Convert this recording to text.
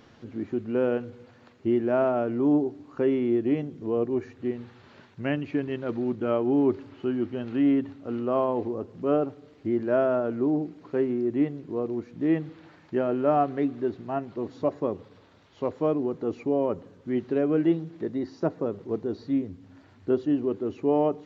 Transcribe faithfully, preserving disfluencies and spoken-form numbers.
we should learn Hilalu khairin wa rushdin, mentioned in Abu Dawood. So you can read Allahu Akbar, Hilalu khairin wa rushdin. Ya Allah, make this month of Safar. Safar, what a sword. We're traveling, that is Safar, what a scene. This is what a sword.